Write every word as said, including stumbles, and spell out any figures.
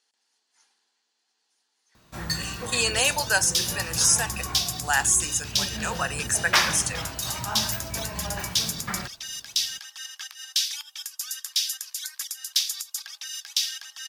He enabled us to finish second last season when nobody expected us to.